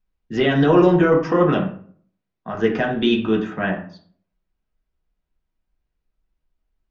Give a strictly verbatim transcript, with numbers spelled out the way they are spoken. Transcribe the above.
They are no longer a problem, and they can be good friends.